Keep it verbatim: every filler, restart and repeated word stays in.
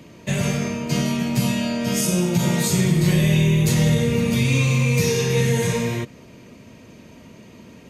So won't you rain?